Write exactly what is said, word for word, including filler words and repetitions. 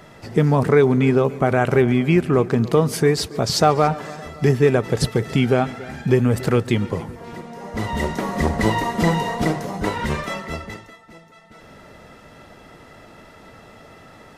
hemos reunido para revivir lo que entonces pasaba desde la perspectiva de nuestro tiempo.